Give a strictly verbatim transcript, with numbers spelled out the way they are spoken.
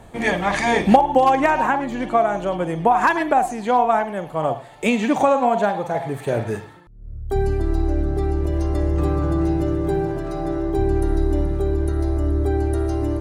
ما باید همینجوری کار انجام بدیم با همین بسیجا و همین امکانات. اینجوری خدا به ما جنگ رو تکلیف کرده.